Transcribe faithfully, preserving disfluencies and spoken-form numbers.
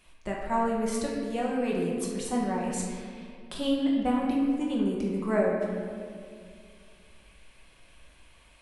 that proudly mistook the yellow radiance for sunrise, came bounding fleetingly through the grove.